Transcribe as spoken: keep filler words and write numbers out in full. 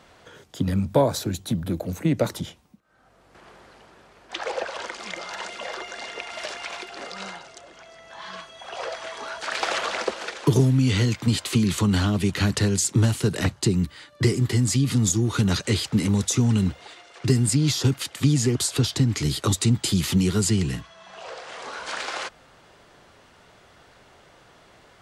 qui n'aime pas ce type de conflit est parti. Romy hält nicht viel von Harvey Keitels Method Acting, der intensiven Suche nach echten Emotionen, denn sie schöpft wie selbstverständlich aus den Tiefen ihrer Seele.